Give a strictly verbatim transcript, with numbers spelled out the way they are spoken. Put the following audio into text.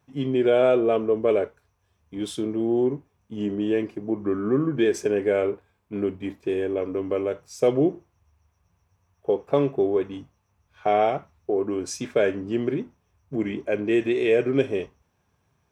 innira lamɗo mbalak Youssou Ndour yimi yanki ɓurɗo lollude e Sénégal noddirte lamɗo mbalak sabu ko kanko waɗi ha oɗo sifa jimri ɓuri andede e aduna he